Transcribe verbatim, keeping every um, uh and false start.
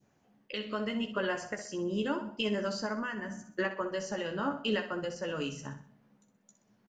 El conde Nicolás Casimiro tiene dos hermanas, la condesa Leonor y la condesa Eloísa.